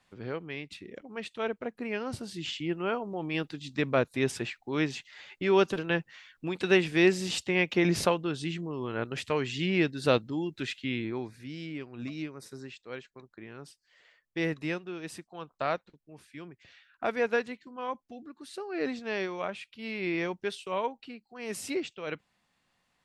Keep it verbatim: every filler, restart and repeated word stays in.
Realmente, é uma história para criança assistir, não é o momento de debater essas coisas. E outra, né? Muitas das vezes tem aquele saudosismo, a nostalgia dos adultos que ouviam, liam essas histórias quando criança, perdendo esse contato com o filme. A verdade é que o maior público são eles, né? Eu acho que é o pessoal que conhecia a história.